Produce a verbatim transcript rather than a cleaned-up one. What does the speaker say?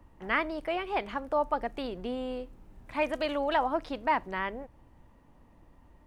หน้านี้ก็ยังเห็นทำตัวปกติดีใครจะไปรู้แหละว่าเขาคิดแบบนั้น